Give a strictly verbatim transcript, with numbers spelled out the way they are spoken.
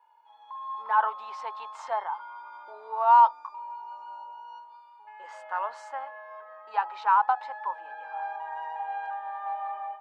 Narodí se ti dcera. Uak. Stalo se, jak žába předpověděla.